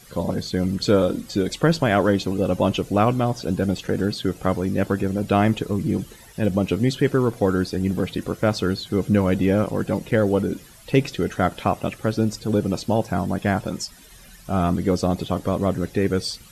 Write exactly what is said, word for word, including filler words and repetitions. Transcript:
call, I assume, to, to express my outrage that a bunch of loudmouths and demonstrators who have probably never given a dime to O U, and a bunch of newspaper reporters and university professors who have no idea or don't care what it takes to attract top-notch presidents to live in a small town like Athens. Um, it goes on to talk about Roger McDavis